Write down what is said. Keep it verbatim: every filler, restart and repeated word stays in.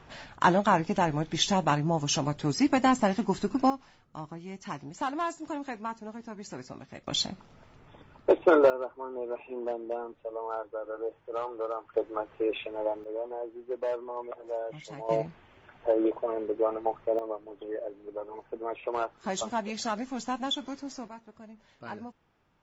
الان قراره که در این مورد بیشتر برای ما و شما توضیح بده از طریق گفتگو با آقای تلیمی. سلام عرض می‌کنیم خدمتتون آقای تابیر، صبحتون بخیر باشه. بسم الله الرحمن الرحیم. بنده هم سلام و عرض ادب احترام دارم خدمت شنوندگان عزیز برنامه و شما تهیه کنندگان محترم و مجری عزیز برنامه. خدمت شما خواهش می‌کنم یک شبه فرصت نشد با تو صحبت بکنیم.